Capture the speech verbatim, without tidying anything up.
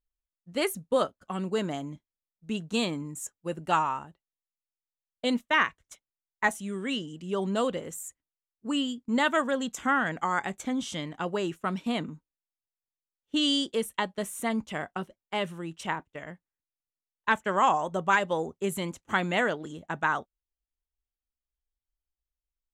This book on women begins with God. In fact, as you read, you'll notice we never really turn our attention away from him. He is at the center of every chapter. After all, the Bible isn't primarily about